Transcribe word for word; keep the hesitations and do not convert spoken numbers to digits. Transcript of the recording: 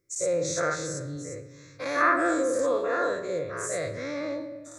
Say, and I really feel well again. I said, man.